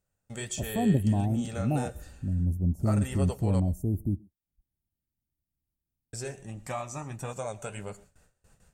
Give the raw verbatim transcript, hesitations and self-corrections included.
Invece il Milan arriva dopo la in casa, mentre l'Atalanta arriva